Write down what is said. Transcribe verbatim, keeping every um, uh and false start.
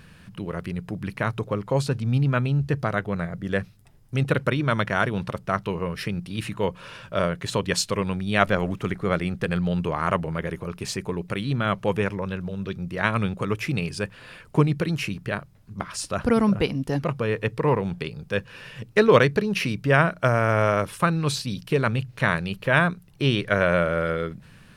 Ora viene pubblicato qualcosa di minimamente paragonabile. Mentre prima magari un trattato scientifico, eh, che so, di astronomia aveva avuto l'equivalente nel mondo arabo, magari qualche secolo prima, può averlo nel mondo indiano, in quello cinese, con i Principia basta. Prorompente. Eh, proprio è, è prorompente. E allora i Principia eh, fanno sì che la meccanica e... Eh,